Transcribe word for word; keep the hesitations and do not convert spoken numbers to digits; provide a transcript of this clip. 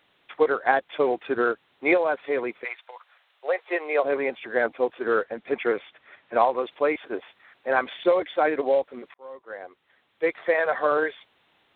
Twitter at Total Tutor, Neil S. Haley Facebook, LinkedIn, Neil Haley Instagram, Total Tutor, and Pinterest, and all those places. And I'm so excited to welcome the program. Big fan of hers.